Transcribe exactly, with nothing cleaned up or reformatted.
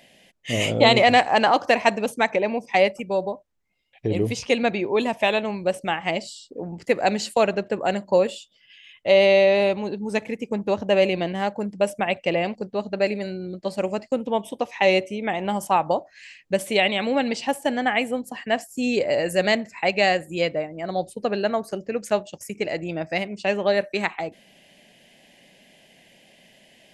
يعني انا آه. انا اكتر حد بسمع كلامه في حياتي بابا. يعني حلو. مفيش كلمة بيقولها فعلا وما بسمعهاش، وبتبقى مش فرض، بتبقى نقاش. آه، م- مذاكرتي كنت واخدة بالي منها، كنت بسمع الكلام، كنت واخدة بالي من من تصرفاتي، كنت مبسوطة في حياتي مع إنها صعبة. بس يعني عموما مش حاسة إن أنا عايزة أنصح نفسي آه، زمان في حاجة زيادة. يعني أنا مبسوطة باللي أنا وصلت له بسبب شخصيتي القديمة، فاهم؟ مش عايزة أغير فيها حاجة.